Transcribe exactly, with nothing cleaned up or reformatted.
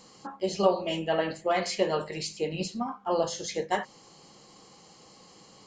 És l'augment de la influència del cristianisme en la societat.